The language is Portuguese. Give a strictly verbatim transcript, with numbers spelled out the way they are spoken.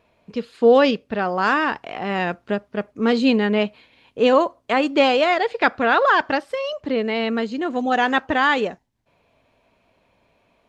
gente foi para lá, é, pra, pra- imagina, né? Eu, a ideia era ficar para lá para sempre, né? Imagina, eu vou morar na praia.